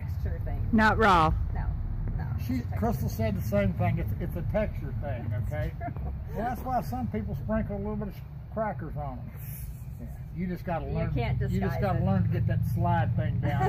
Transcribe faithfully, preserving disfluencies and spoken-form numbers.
texture thing. Not raw. No, no. She, Crystal said the same thing. It's, it's a texture thing, that's okay? Well, that's why some people sprinkle a little bit of crackers on them. Yeah. You just got to learn. You can't disguise You just got to learn to get that slide thing down.